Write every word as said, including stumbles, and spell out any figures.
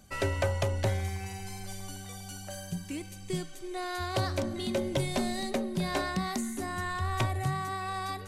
Tetep na mindeng nyasaran